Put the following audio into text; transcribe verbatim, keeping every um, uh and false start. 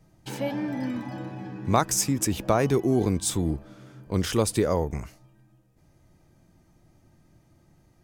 Finden. Max hielt sich beide Ohren zu und schloss die Augen.